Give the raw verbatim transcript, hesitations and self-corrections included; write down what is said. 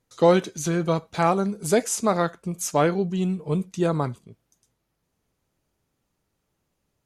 Gold, Silber, Perlen, sechs Smaragden, zwei Rubinen und Diamanten.